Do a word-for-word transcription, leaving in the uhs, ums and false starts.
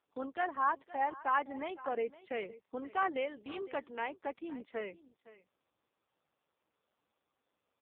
हुनकर हाथ पैर काज नहीं करैत छै, हुनका लेल दिन कटनाइ कठिन छै।